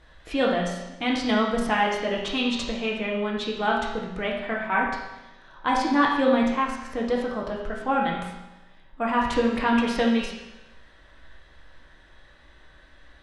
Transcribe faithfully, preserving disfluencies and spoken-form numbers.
Feel this, and know besides that a changed behavior in one she loved would break her heart, I should not feel my task so difficult of performance, or have to encounter so many